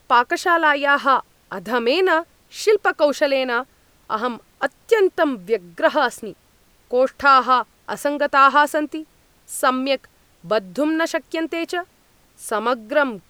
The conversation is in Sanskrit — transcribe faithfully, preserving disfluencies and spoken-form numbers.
पाकशालायाः अधमेन शिल्पकौशलेन अहम् अत्यन्तं व्यग्रः अस्मि। कोष्ठाः असङ्गताः सन्ति, सम्यक् बद्धुं न शक्यन्ते च। समग्रं